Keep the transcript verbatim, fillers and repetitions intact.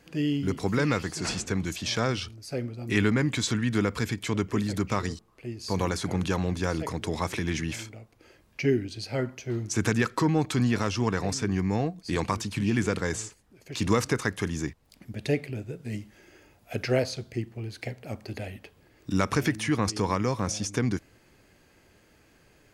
Le problème avec ce système de fichage est le même que celui de la préfecture de police de Paris pendant la Seconde Guerre mondiale quand on raflait les Juifs. C'est-à-dire comment tenir à jour les renseignements et en particulier les adresses qui doivent être actualisées. La préfecture instaure alors un système de